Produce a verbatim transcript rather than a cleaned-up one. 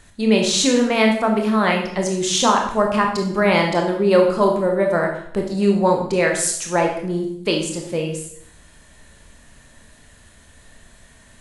You may shoot a man from behind, as you shot poor Captain Brand on the Rio Cobra River, but you won't dare strike me face to face.